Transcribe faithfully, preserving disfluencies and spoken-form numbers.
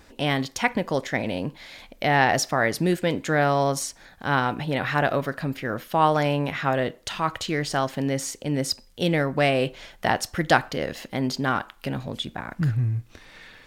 and technical training uh, as far as movement drills, um, you know, how to overcome fear of falling, how to talk to yourself in this in this inner way that's productive and not going to hold you back. Mm-hmm.